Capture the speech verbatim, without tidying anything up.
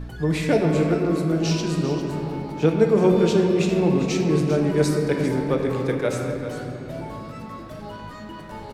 Był świadom, że będąc mężczyzną, żadnego wyobrażenia mieć nie mogło, czym jest dla niewiasty taki wypadek i taka strata.